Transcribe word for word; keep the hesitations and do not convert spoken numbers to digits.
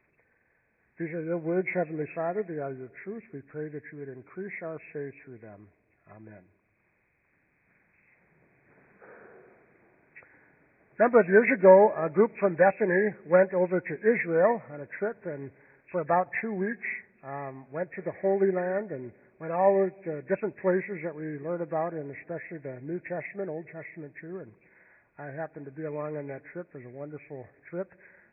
These are your words, Heavenly Father. They are your truth. We pray that you would increase our faith through them. Amen. A number of years ago, a group from Bethany went over to Israel on a trip, and for about two weeks um, went to the Holy Land and went all over to different places that we learn about, and especially the New Testament, Old Testament too. And I happened to be along on that trip. It was a wonderful trip.